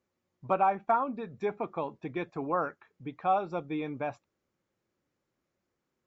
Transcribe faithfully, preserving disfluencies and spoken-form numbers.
But I found it difficult to get to work because of the invest.